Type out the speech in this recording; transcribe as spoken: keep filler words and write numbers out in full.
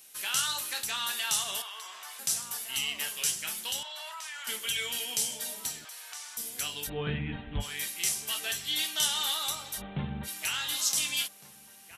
Галка Галя, имя той, которую люблю. Голубой весной из-под